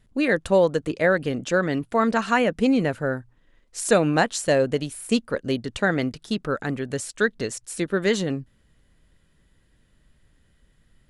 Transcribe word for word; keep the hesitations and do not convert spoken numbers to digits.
We are told that the arrogant German formed a high opinion of her, so much so that he secretly determined to keep her under the strictest supervision.